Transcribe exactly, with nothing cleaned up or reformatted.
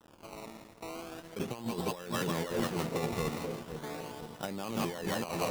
I mounted the